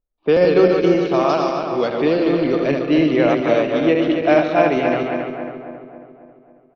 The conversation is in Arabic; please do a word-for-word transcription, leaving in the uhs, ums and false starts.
فعل الإيصال هو فعل يؤدي لرفاهية الآخرين.